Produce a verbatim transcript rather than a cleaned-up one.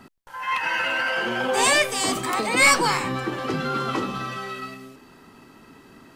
This is Cartoon Network.